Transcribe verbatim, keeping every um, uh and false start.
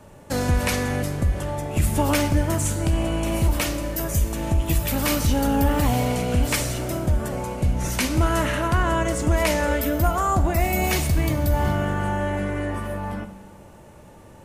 You're falling asleep, you close your eyes. In my heart is where you'll always